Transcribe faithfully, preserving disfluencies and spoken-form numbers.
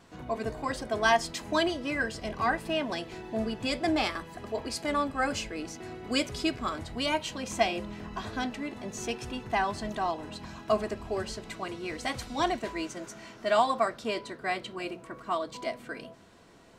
Over the course of the last twenty years in our family, when we did the math of what we spent on groceries with coupons, we actually saved one hundred sixty thousand dollars over the course of twenty years. That's one of the reasons that all of our kids are graduating from college debt-free.